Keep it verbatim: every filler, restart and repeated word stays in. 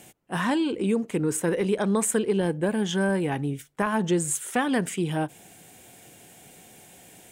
هل يمكن أستاذ إلي أن نصل إلى درجة يعني تعجز فعلا فيها